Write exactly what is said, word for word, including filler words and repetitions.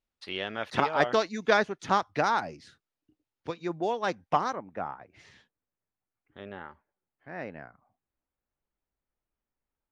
T M F T R. I thought you guys were top guys, but you're more like bottom guys. Hey now. Hey now.